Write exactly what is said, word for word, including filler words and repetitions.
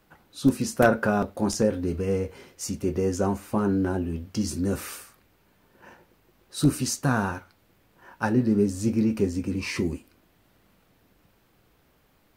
Soufistar ka concert de bɛ Cité des Enfants na le dix-neuf. Soufistar ale de bɛ zigiri kɛ zigiri show ye.